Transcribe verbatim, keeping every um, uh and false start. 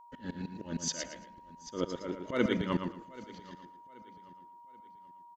in one second. So that's quite a, quite a big number.